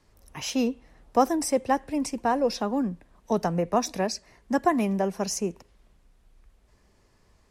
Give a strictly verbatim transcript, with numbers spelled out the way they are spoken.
Així, poden ser plat principal o segon, o també postres, depenent del farcit.